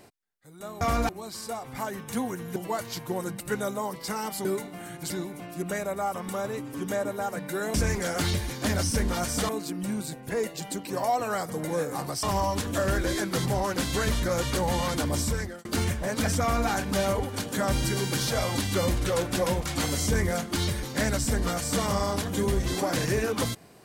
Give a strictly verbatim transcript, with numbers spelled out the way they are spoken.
Hello, what's up? How you doing? What you gonna? It's been a long time, so you, you made a lot of money, you made a lot of girls. Singer, ain't a singer. I sold your music page, you took you all around the world. I'm a song early in the morning, break of dawn. I'm a singer, and that's all I know. Come to the show, go, go, go. I'm a singer, and I sing my song. Do you wanna hear me?